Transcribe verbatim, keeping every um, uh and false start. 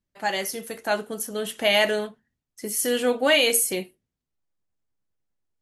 Aparece um infectado quando você não espera. Não sei se você jogou esse.